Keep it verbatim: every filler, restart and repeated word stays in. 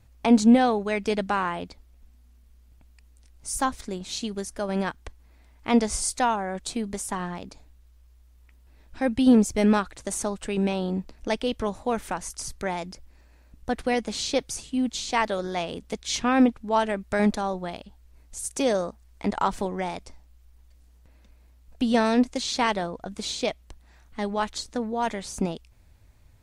and nowhere did abide. Softly she was going up, and a star or two beside. Her beams bemocked the sultry main, like April hoarfrost spread, but where the ship's huge shadow lay, the charmed water burnt alway, still and awful red. Beyond the shadow of the ship I watched the water snake,